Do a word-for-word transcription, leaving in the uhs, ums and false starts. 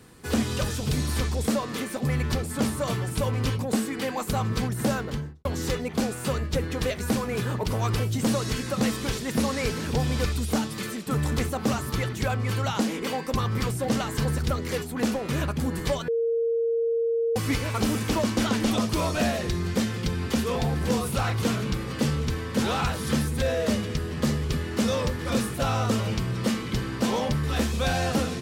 Car aujourd'hui tout se consomme, désormais les cons se somment. En somme ils nous consument et moi ça me fout le seum. J'enchaîne les consonnes, quelques vers y sonner. Encore un con qui sonne, putain est-ce que je l'ai sonné. Au milieu de tout ça, difficile de trouver sa place. Perdu à mieux de là, errant comme un pilote sans glace. Quand certains crèvent sous les ponts, à coups de vote. Puis à coups de contrat. On commet son Prozac, rajuster nos costards. On préfère